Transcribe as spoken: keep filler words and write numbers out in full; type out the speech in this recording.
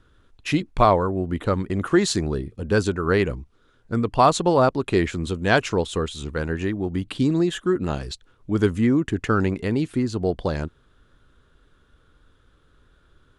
Cheap power will become increasingly a desideratum, and the possible applications of natural sources of energy will be keenly scrutinized with a view to turning any feasible plant